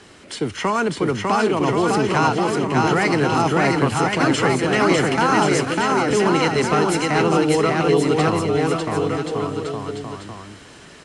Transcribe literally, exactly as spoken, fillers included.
Of trying to put a boat on a horse and cart, dragging it halfway across the country, but now we have cars who want to get their boats out of the water all the time, all the time, all the time.